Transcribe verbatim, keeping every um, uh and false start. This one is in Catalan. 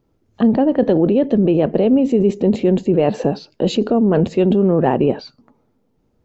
En cada categoria també hi ha premis i distincions diverses, així com mencions honoràries.